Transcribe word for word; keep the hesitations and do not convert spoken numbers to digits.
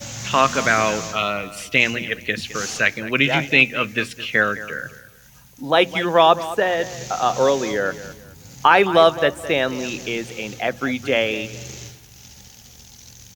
talk about uh, Stanley Ipkiss for a second. What did yeah. you think of this character? Like you, Rob, said uh, earlier, I love that Stanley is an everyday